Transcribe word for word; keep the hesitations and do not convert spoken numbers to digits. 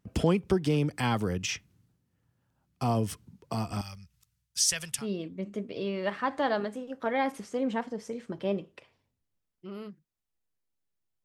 point per game average of uh, um, seven times. بتبقي حتى لما تيجي قرار على التفسيري مش عارفه تفسيري في مكانك.